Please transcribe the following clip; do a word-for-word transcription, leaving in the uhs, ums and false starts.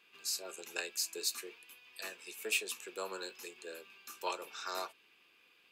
the Southern Lakes district, and he fishes predominantly the bottom half